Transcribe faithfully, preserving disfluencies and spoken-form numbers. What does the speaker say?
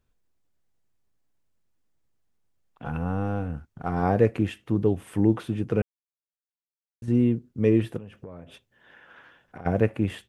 Ah, a área que estuda o fluxo de transporte e meios de transporte. A área que